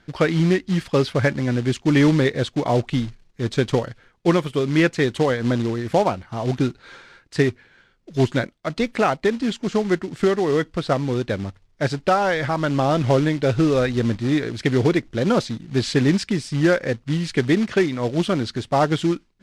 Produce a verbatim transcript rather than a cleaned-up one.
Ukraine i fredsforhandlingerne vil skulle leve med at skulle afgive øh, territorier. Underforstået mere territorier, end man jo i forvejen har afgivet til Rusland. Og det er klart, den diskussion vil du, fører du jo ikke på samme måde i Danmark. Altså der har man meget en holdning, der hedder, jamen det skal vi overhovedet ikke blande os i. Hvis Zelensky siger, at vi skal vinde krigen, og russerne skal sparkes ud,